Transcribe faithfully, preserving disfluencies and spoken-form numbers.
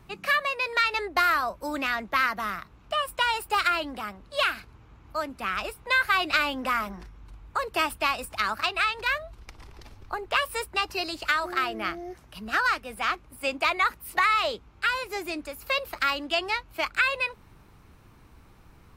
Willkommen in meinem Bau, Una und Baba. Das da ist der Eingang. Ja. Und da ist noch ein Eingang. Und das da ist auch ein Eingang. Und das ist natürlich auch einer. Genauer gesagt sind da noch zwei. Also sind es fünf Eingänge für einen